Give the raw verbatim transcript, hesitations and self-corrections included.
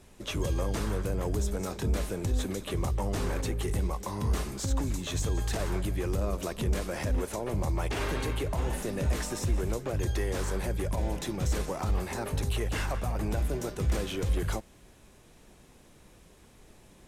You alone, and then I whisper not to nothing to make you my own. I take you in my arms, squeeze you so tight and give you love like you never had with all of my might. Then take you off into ecstasy where nobody dares, and have you all to myself where I don't have to care about nothing but the pleasure of your company.